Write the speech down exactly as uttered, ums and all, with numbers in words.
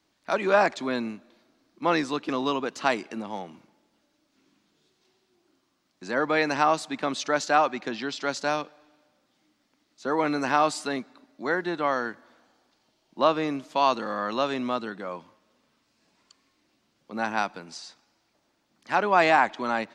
How do you act when money's looking a little bit tight in the home? Does everybody in the house become stressed out because you're stressed out? Does everyone in the house think, where did our loving father or our loving mother go when that happens? How do I act when I